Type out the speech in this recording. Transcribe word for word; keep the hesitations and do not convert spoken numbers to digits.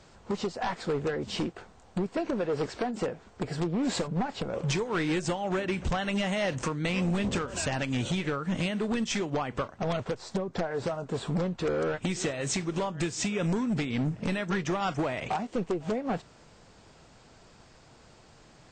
which is actually very cheap. We think of it as expensive because we use so much of it. Jory is already planning ahead for Maine winters, adding a heater and a windshield wiper. I want to put snow tires on it this winter. He says he would love to see a moonbeam in every driveway. I think they very much